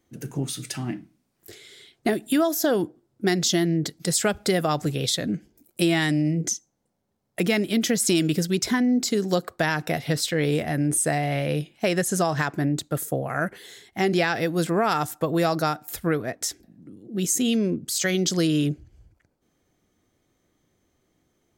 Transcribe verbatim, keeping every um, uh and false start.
the course of time. Now, you also mentioned disruptive obligation. And again, interesting because we tend to look back at history and say, hey, this has all happened before. And yeah, it was rough, but we all got through it. We seem strangely